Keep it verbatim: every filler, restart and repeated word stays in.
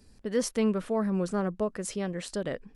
But this thing before him was not a book as he understood it.